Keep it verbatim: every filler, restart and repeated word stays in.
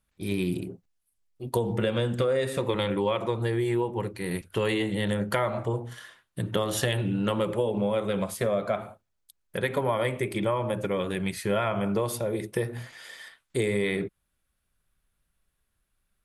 y complemento eso con el lugar donde vivo porque estoy en el campo, entonces no me puedo mover demasiado acá. Estaré como a veinte kilómetros de mi ciudad, Mendoza, ¿viste? Eh,